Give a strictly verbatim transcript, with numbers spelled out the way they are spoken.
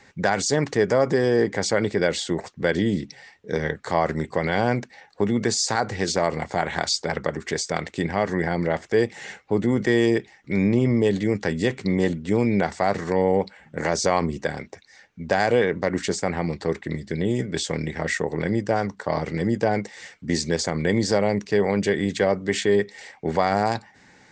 در ضمن تعداد کسانی که در سوختبری کار میکنند حدود صد هزار نفر هست در بلوچستان که اینها روی هم رفته حدود نیم میلیون تا یک میلیون نفر رو غذا میدند. در بلوچستان همونطور که میدونید به سنی ها شغل نمیدند، کار نمیدند، بیزنس هم نمیذارند که اونجا ایجاد بشه و